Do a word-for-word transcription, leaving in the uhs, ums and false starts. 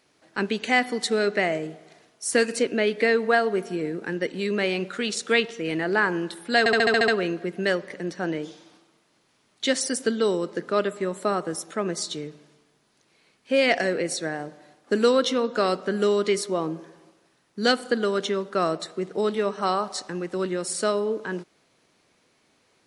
And be careful to obey, so that it may go well with you and that you may increase greatly in a land flowing with milk and honey, just as the Lord, the God of your fathers, promised you. Hear, O Israel, the Lord your God, the Lord is one. Love the Lord your God with all your heart and with all your soul and